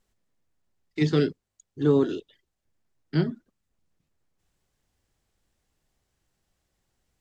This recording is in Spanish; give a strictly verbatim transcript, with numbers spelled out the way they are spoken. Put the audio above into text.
Eso lo... ¿Mm?